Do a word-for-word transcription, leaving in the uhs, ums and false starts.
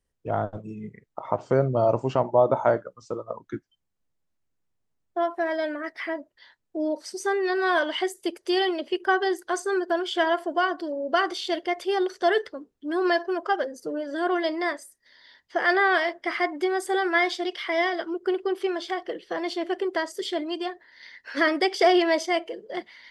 يعني حرفيا ما يعرفوش عن بعض حاجة مثلا أو كده. اه فعلا معاك حق. وخصوصا ان انا لاحظت كتير ان في كابلز اصلا ما كانوش يعرفوا بعض، وبعض الشركات هي اللي اختارتهم ان هم يكونوا كابلز ويظهروا للناس. فانا كحد مثلا معايا شريك حياة، لا ممكن يكون في مشاكل، فانا شايفاك انت على السوشيال ميديا ما عندكش اي مشاكل.